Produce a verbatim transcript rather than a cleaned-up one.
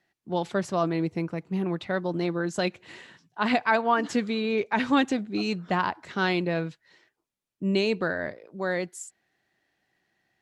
well, first of all, it made me think like, man, we're terrible neighbors. Like I, I want to be, I want to be that kind of neighbor where it's,